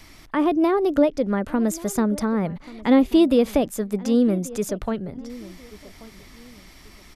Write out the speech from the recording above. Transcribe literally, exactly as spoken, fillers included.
I had now neglected my promise for some time, and I feared the effects of the demon's disappointment.